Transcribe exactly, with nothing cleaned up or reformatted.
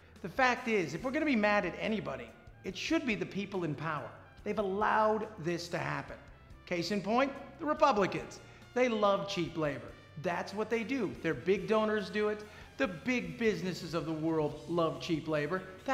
The fact is, if we're going to be mad at anybody, it should be the people in power. They've allowed this to happen. Case in point, the Republicans. They love cheap labor. That's what they do. Their big donors do it. The big businesses of the world love cheap labor.